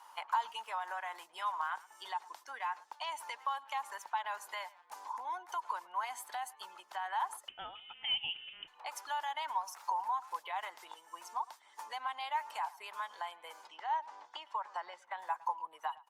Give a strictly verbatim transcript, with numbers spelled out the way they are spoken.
de alguien que valora el idioma y la cultura, este podcast es para usted. Junto con nuestras invitadas, exploraremos cómo apoyar el bilingüismo de manera que afirman la identidad y fortalezcan la comunidad.